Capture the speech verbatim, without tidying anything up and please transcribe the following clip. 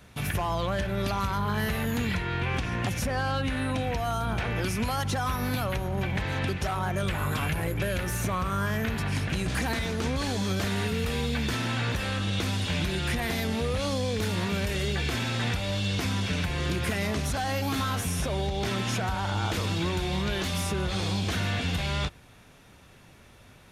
Fall in line. I tell you what, as much I know. The dotted line ain't been signed. You can't rule me. You can't rule me. You can't take my soul and try to rule me too.